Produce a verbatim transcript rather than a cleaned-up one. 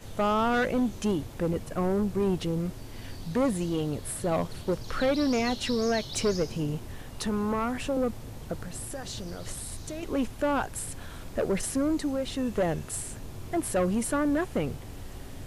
far and deep in its own region, busying itself with preternatural activity to marshal a, a procession of stately thoughts that were soon to issue thence. And so he saw nothing.